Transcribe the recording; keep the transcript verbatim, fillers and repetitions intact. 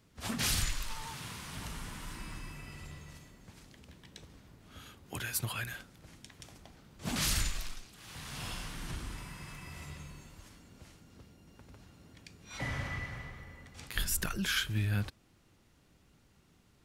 Oh, da ist noch eine. Kristallschwert.